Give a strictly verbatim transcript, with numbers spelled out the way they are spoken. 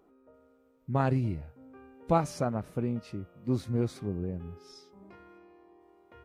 Maria, passa na frente dos meus problemas.